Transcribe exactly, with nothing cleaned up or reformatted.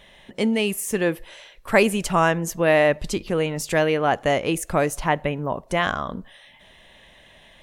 In these sort of crazy times where, particularly in Australia, like the East Coast had been locked down,